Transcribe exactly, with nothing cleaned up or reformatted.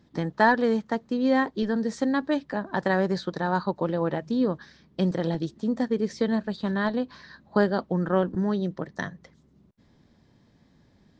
sustentable de esta actividad y donde Sernapesca, a través de su trabajo colaborativo entre las distintas direcciones regionales, juega un rol muy importante.